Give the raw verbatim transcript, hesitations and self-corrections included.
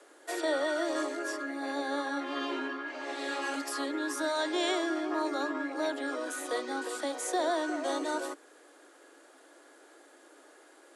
Bütün zalim olanları sen affetsen ben affetmem.